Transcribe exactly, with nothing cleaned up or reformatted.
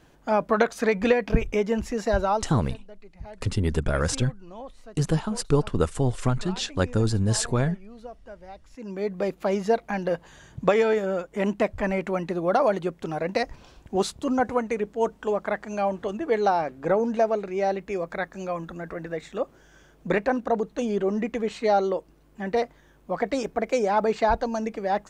uh, Products Regulatory Agencies has also Tell me, that it had continued the barrister, no is the house built with a full frontage like those in this square? Use of the vaccine made by Pfizer and uh, BioNTech అనేటువంటిది కూడా వాళ్ళు చెప్తున్నారు. అంటే వస్తున్నటువంటి రిపోర్ట్లు ఒక రకంగా ఉంటుంది, వీళ్ళ గ్రౌండ్ లెవెల్ రియాలిటీ ఒక రకంగా ఉంటున్నటువంటి దశలో బ్రిటన్ ప్రభుత్వం ఈ రెండిటి విషయాల్లో అంటే ఒకటి ఇప్పటికే యాభై శాతం మందికి వ్యాక్సిన్